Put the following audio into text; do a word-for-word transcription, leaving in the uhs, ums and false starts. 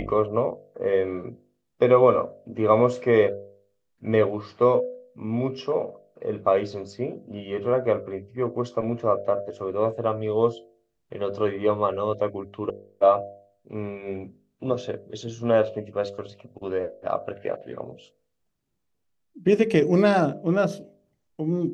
¿no? Eh, pero bueno, digamos que me gustó mucho el país en sí y es verdad que al principio cuesta mucho adaptarte, sobre todo hacer amigos en otro idioma, ¿no? Otra cultura. Mm, no sé, esa es una de las principales cosas que pude apreciar, digamos. Fíjate que una, unas, un,